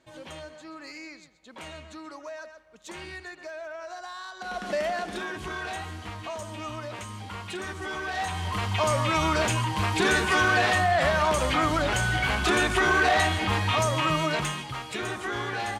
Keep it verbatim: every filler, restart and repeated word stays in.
You've been to the east, you've been to the west, but she's the girl that I love best. Tutti frutti, oh Rudy, tutti frutti, oh Rudy, tutti frutti, oh Rudy, tutti frutti, oh Rudy, tutti frutti.